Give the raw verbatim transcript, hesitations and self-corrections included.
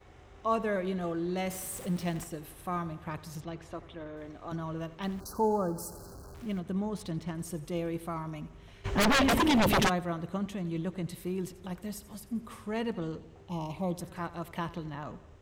other, you know, less intensive farming practices like suckler and, and all of that, and towards, you know, the most intensive dairy farming. And I think if you drive around the country and you look into fields, like there's incredible uh, herds of, ca- of cattle now.